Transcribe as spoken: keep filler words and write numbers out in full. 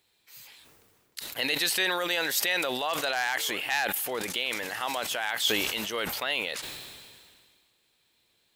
And they just didn't really understand the love that I actually had for the game and how much I actually enjoyed playing it.